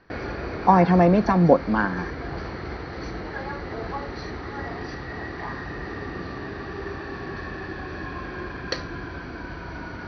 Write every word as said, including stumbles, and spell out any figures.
ออยทำไมไม่จำบทมา